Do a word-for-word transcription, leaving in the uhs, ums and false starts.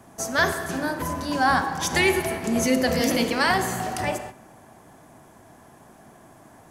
します。その次はひとりずつ二重跳びをしていきます。はい。